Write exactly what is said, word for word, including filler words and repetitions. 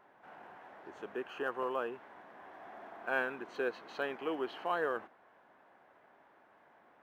It's a big Chevrolet, and it says Saint Louis Fire.